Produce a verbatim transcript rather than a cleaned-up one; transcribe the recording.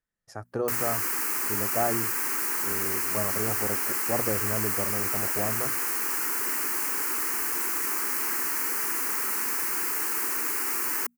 desastrosa de local. Eh, bueno, perdimos por el cu- cuarto de final del torneo que estamos jugando.